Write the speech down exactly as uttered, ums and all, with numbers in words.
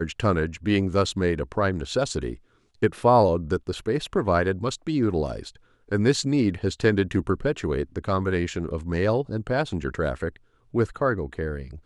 tonnage being thus made a prime necessity, it followed that the space provided must be utilized, and this need has tended to perpetuate the combination of mail and passenger traffic with cargo carrying.